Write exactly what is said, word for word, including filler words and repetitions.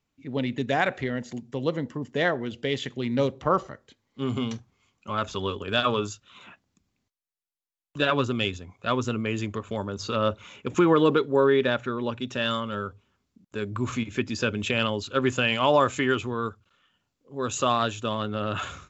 when he did that appearance, the living proof there was basically note perfect. Mm-hmm. Oh, absolutely. That was that was amazing. That was an amazing performance. Uh, if we were a little bit worried after Lucky Town or the goofy fifty-seven channels, everything, all our fears were were assuaged on uh,